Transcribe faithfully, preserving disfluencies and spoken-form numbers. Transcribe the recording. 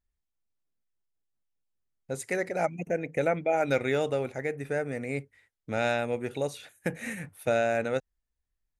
بس كده كده عامة الكلام بقى عن الرياضة والحاجات دي فاهم يعني ايه، ما ما بيخلصش. فانا بس